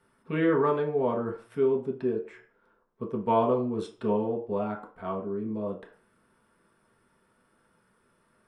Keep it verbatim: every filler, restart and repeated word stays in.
Clear running water filled the ditch, but the bottom was dull, black, powdery mud.